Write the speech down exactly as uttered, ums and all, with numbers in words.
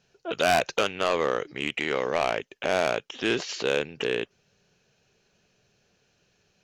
that another meteorite had descended.